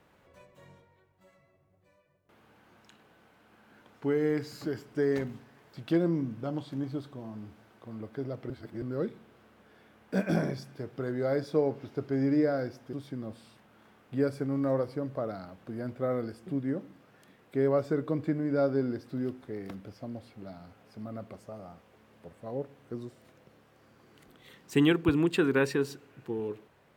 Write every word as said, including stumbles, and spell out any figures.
Pues, este, si quieren, damos inicios con, con lo que es la presentación de hoy. Este, previo a eso, pues te pediría, este, si nos guías en una oración para pues, ya entrar al estudio, que va a ser continuidad del estudio que empezamos la semana pasada. Por favor, Jesús. Señor, pues muchas gracias por